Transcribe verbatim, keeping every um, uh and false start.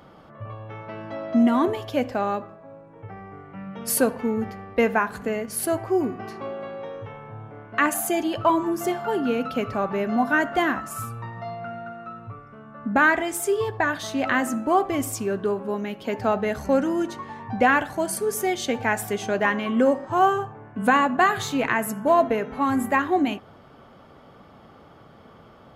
نام کتاب سکوت به وقت سکوت از سری آموزه های کتاب مقدس. بررسی بخشی از باب سی و دوم کتاب خروج در خصوص شکسته شدن لوح‌ها و بخشی از باب پانزدهم